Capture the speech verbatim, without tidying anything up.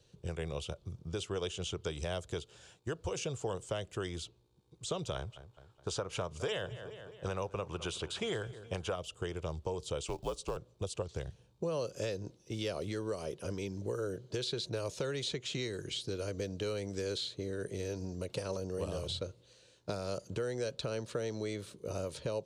in Reynosa, this relationship that you have, because you're pushing for factories sometimes to set up shop there and then open up logistics here and jobs created on both sides. So let's start let's start there. Well, and yeah, you're right. I mean, we're this is now thirty-six years that I've been doing this here in McAllen, Reynosa. Wow. Uh, during that time frame, we've uh, helped